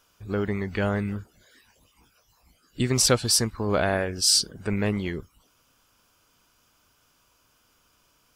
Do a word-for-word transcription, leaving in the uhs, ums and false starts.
loading a gun, even stuff as simple as the menu.